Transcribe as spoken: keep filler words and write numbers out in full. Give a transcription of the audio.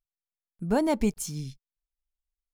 Bon appétit!